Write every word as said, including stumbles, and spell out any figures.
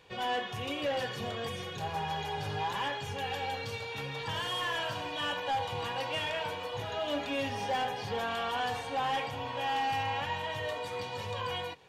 My dear Thomas Carter, I'm not the kind of girl who gives up just like that.